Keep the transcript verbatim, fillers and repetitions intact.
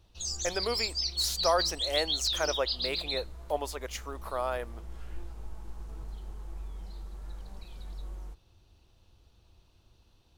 And the movie starts and ends kind of like making it almost like a true crime.